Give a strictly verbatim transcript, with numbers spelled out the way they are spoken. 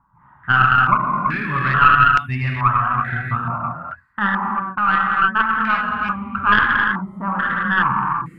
Uh, what to do around the M I A fund? Um, so I'm not going to class and so